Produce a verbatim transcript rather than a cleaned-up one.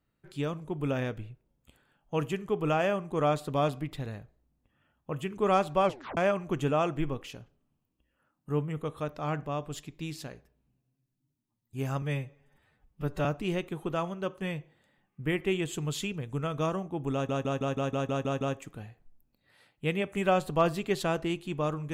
کیا ان کو بلایا بھی، اور جن کو بلایا ان کو راست باز بھی ٹھہرایا، اور جن کو راست باز ٹھہرایا ان کو جلال بھی بخشا۔ رومیو کا خط آٹھ باب اس کی تیس آیت یہ ہمیں بتاتی ہے کہ خداوند اپنے بیٹے یسوع مسیح میں گناہ گاروں کو بلا لا لا لا لا لا لا لا چکا ہے، یعنی اپنی راست بازی کے ساتھ ایک ہی بار ان کے